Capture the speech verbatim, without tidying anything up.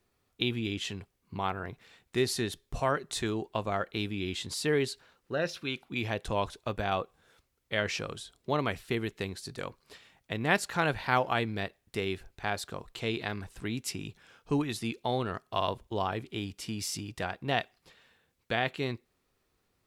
aviation monitoring. This is part two of our aviation series. Last week, we had talked about air shows, one of my favorite things to do. And that's kind of how I met Dave Pasco, K M three T, who is the owner of live A T C dot net. Back in